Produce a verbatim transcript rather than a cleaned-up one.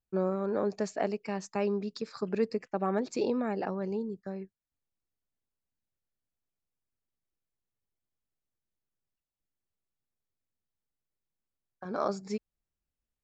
انا أنا قلت اسالك هستعين بيكي في خبرتك. طب عملتي ايه مع الاولاني طيب؟ انا قصدي